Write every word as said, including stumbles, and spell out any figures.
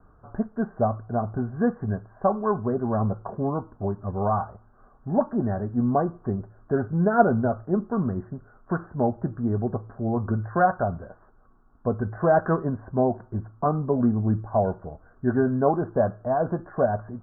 pick this up and I'll position it somewhere right around the corner point of her eye. Looking at it, you might think there's not enough information for Smoke to be able to pull a good track on this. But the tracker in Smoke is unbelievably powerful. You're going to notice that as it tracks, it